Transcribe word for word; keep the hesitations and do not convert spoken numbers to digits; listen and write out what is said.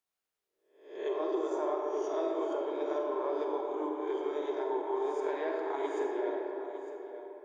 Epatu dezala, aldeko txapelketaren lurraldeko klub ezberdinetako ordezkariak agintzen dira.